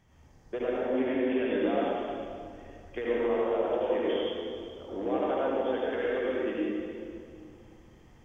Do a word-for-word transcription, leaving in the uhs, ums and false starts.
de la confidencialidad, que los laboratorios guardan los secretos y